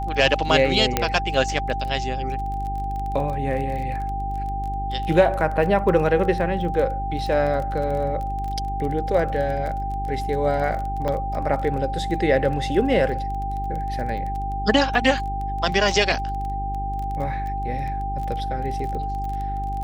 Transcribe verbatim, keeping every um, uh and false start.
udah ada pemandunya, yeah, yeah, itu kakak yeah. tinggal siap datang aja. Oh iya iya iya. Yeah. Juga katanya aku dengar-dengar di sana juga bisa ke, dulu tuh ada peristiwa Merapi meletus gitu ya, ada museum ya di sana ya? Ada ada, mampir aja kak. Wah ya mantap sekali sih itu.